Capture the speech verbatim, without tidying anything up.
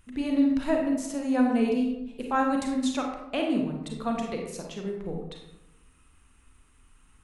It would be an impertinence to the young lady if I were to instruct anyone to contradict such a report.